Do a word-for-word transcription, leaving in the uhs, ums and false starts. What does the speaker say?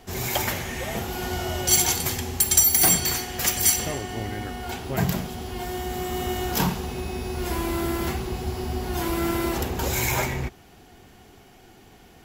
Probably going in her plant house.